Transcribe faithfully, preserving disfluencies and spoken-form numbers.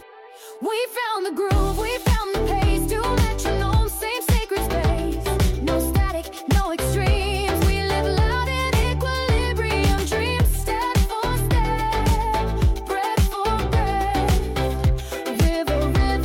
We found the groove, we found the pace, two metronomes, same sacred space. No static, no extremes, we live loud in equilibrium. Dreams step for step, breath for breath. River, river.